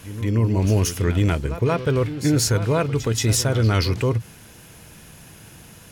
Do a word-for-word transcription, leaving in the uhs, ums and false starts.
din urmă monstrul din adâncul apelor, însă doar după ce îi sare în ajutor